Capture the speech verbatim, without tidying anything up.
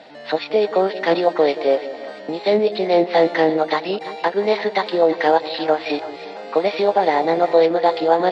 そして栄光光を超えて、にせんいちねんさんかんの旅、アグネス滝音河内博士。これ塩原アナのポエムが極ま